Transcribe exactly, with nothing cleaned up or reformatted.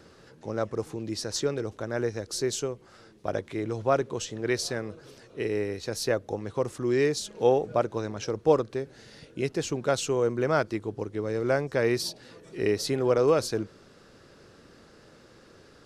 con la profundización de los canales de acceso para que los barcos ingresen eh, ya sea con mejor fluidez o barcos de mayor porte. Y este es un caso emblemático porque Bahía Blanca es, eh, sin lugar a dudas, el